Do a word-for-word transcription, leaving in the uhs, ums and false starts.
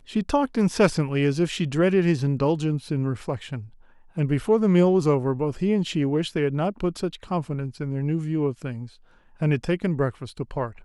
She talked incessantly as if she dreaded his indulgence in reflection, and before the meal was over, both he and she wished they had not put such confidence in their new view of things, and had taken breakfast apart.